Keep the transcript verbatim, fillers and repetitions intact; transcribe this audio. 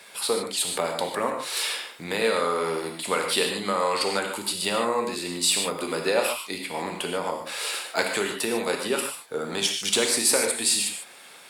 personnes qui ne sont pas à temps plein, mais euh, qui, voilà, qui animent un journal quotidien, des émissions hebdomadaires et qui ont vraiment une teneur euh, actualité, on va dire. Euh, mais je, je dirais que c'est ça la spécificité.